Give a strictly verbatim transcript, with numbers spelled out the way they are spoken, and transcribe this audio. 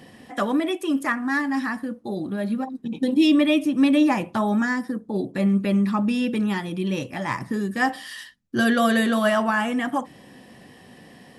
แต่ว่าไม่ได้จริงจังมากนะคะคือปลูกโดยที่ว่าพื้นที่ไม่ได้ไม่ได้ใหญ่โตมากคือปลูกเป็นเป็นฮอบบี้เป็นงานอดิเรกอะแหละคือก็โรยโรยโรยโรยเอาไว้นะพอ